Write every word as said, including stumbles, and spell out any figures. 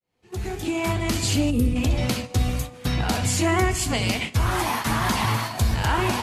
Touch me.